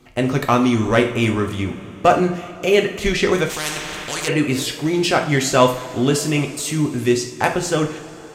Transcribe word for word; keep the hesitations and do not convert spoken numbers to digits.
and click on the Write a Review button. And to share with a friend, all you gotta do is screenshot yourself listening to this episode,